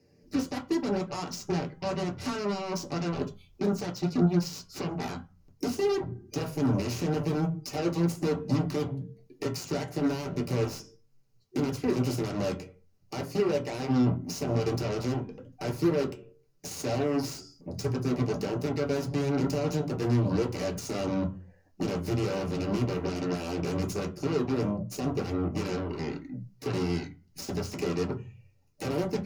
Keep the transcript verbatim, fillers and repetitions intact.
perspective and like ask like other parallels, other like insights we can use from that. Is there a definition of intelligence that you could extract from that? Because you know, it's pretty interesting. I'm like, I feel like I'm somewhat intelligent. I feel like cells typically people don't think of as being intelligent, but then you look at some, you know, video of an amoeba running around, and it's like clearly doing something, you know, pretty sophisticated. And I don't think